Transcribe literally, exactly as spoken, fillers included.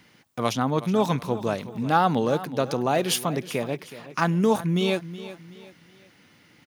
Er was namelijk nog een probleem, namelijk dat de leiders van de kerk aan nog meer